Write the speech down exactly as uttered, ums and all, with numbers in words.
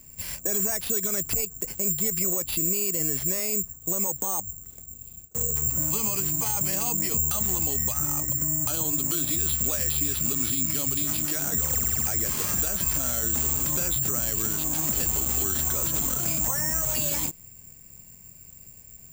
that is actually going to take and give you what you need, and his name, Limo Bob. Limo, this is Bob. May I help you? I'm Limo Bob. I own the busiest, flashiest limousine company in Chicago. I got the best cars, the best drivers, and the worst customers. Where are we at?